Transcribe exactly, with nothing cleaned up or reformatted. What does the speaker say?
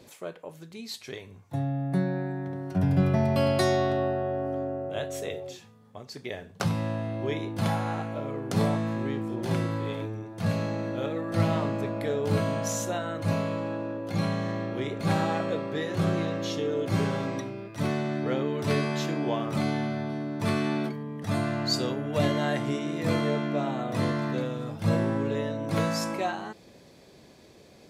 fret of the D string. That's it. Once again. We are a rock revolving around the golden sun. We are a billion children rolled into one. So when I hear about the hole in the sky,